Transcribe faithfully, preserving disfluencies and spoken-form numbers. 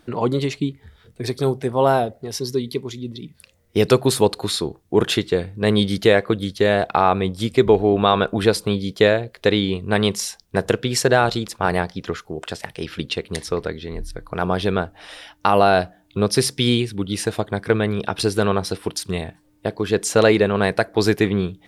no, hodně těžký, tak řeknou, ty vole, měl jsem si to dítě pořídit dřív. Je to kus od kusu, určitě. Není dítě jako dítě a my díky bohu máme úžasný dítě, který na nic netrpí, se dá říct, má nějaký trošku občas nějaký flíček, něco, takže něco jako namažeme, ale v noci spí, zbudí se fakt na krmení a přes den ona se furt směje. Jakože celý den ona je tak pozitivní